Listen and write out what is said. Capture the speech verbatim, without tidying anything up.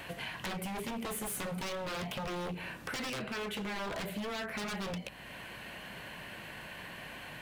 I do think this is something that can be pretty approachable if you are kind of an